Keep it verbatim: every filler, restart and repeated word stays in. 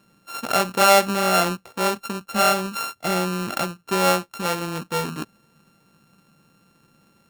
a gardener on porcupine, and a girl carrying a baby.